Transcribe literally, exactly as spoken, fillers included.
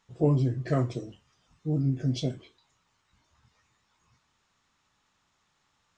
Upon the encounter, Warden consent.